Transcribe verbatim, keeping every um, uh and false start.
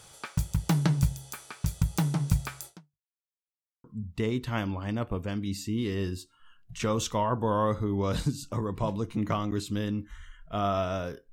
Daytime lineup of N B C is Joe Scarborough, who was a Republican congressman, uh,